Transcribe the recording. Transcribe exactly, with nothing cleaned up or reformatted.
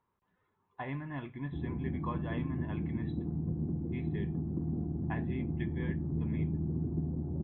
"I am an alchemist simply because I am an alchemist," he said, as he prepared the meal.